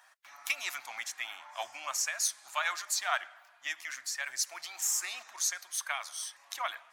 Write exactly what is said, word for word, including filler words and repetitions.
Quem eventualmente tem algum acesso vai ao judiciário. E aí o que o judiciário responde em cem por cento dos casos? Que olha,